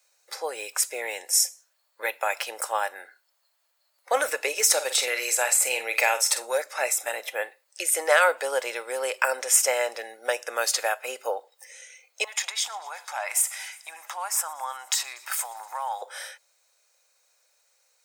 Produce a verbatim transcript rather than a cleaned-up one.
Employee experience, read by Kim Clyden. One of the biggest opportunities I see in regards to workplace management is in our ability to really understand and make the most of our people. In a traditional workplace, you employ someone to perform a role.